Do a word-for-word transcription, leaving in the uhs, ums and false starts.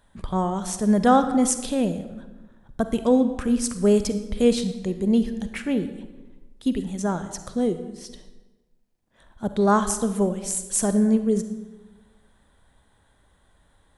passed, and the darkness came, but the old priest waited patiently beneath a tree, keeping his eyes closed. At last a voice suddenly resounded.